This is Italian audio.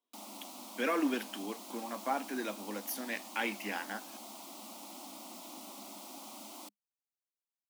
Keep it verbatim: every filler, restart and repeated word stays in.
Però l'Ouverture, con una parte della popolazione haitiana,